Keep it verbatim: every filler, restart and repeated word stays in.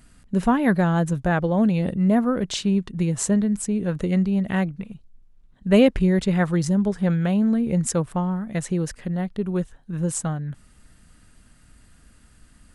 The fire gods of Babylonia never achieved the ascendancy of the Indian Agni. They appear to have resembled him mainly insofar as he was connected with the sun.